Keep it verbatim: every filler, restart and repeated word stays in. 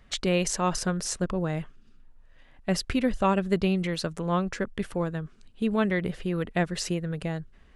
Each day saw some slip away. As Peter thought of the dangers of the long trip before them, he wondered if he would ever see them again.